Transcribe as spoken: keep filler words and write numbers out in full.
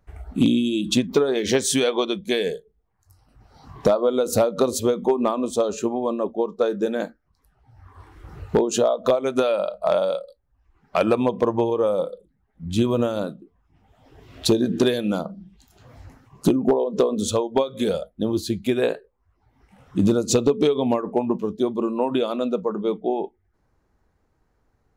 ಈ ಚಿತ್ರ ಯಶಸ್ವಿಯಾಗೋದಕ್ಕೆ ತಾವೆಲ್ಲ ಸಹಕರಿಸಬೇಕು. ನಾನು ಸಹ ಶುಭವನ್ನು ಕೋರ್ತಾ ಇದ್ದೇನೆ. ಬಹುಶಃ ಆ ಕಾಲದ ಅಲ್ಲಮ್ಮ ಪ್ರಭು ಅವರ ಜೀವನ ಚರಿತ್ರೆಯನ್ನು ತಿಳ್ಕೊಳ್ಳುವಂಥ ಒಂದು ಸೌಭಾಗ್ಯ ನಿಮಗೆ ಸಿಕ್ಕಿದೆ. ಇದನ್ನು ಸದುಪಯೋಗ ಮಾಡಿಕೊಂಡು ಪ್ರತಿಯೊಬ್ಬರು ನೋಡಿ ಆನಂದ ಪಡಬೇಕು.